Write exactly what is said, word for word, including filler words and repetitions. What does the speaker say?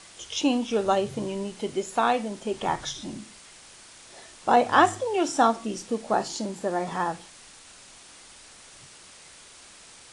to change your life, and you need to decide and take action. By asking yourself these two questions that I have,